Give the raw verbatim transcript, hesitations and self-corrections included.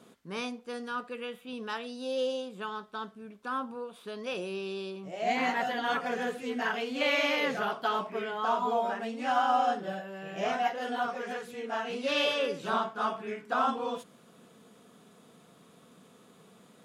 Maintenant que je suis mariée, j'entends plus le tambour sonner. Et maintenant que je suis mariée, j'entends plus le tambour, ma mignonne. Et maintenant que je suis mariée, j'entends plus le tambour.